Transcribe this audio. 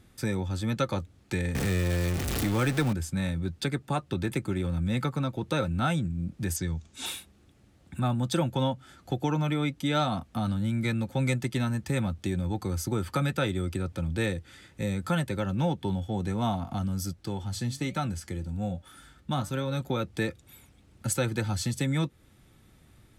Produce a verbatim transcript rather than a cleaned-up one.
生を始めたかって、えー、言われてもですね、ぶっちゃけパッと出てくるような明確な答えはないんですよ。まあもちろんこの心の領域やあの人間の根源的なねテーマっていうのは僕がすごい深めたい領域だったので、えー、かねてからノートの方ではあのずっと発信していたんですけれども、まあそれをねこうやってスタイフで発信してみよう